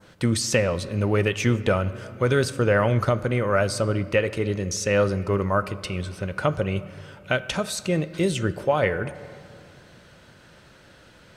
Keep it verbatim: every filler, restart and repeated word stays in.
do sales in the way that you've done, whether it's for their own company or as somebody dedicated in sales and go-to-market teams within a company, uh, tough skin is required.